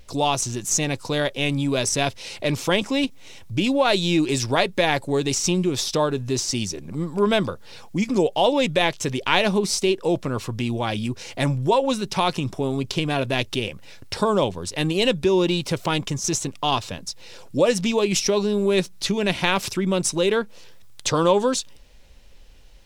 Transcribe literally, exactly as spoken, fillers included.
losses at Santa Clara and U S F. And frankly, B Y U is right back where they seem to have started this season. Remember, we can go all the way back to the Idaho State opener for B Y U, and what was the talking point when we came out of that game? Turnovers and the inability to find consistent offense. What is B Y U struggling with two and a half, three months later? Turnovers.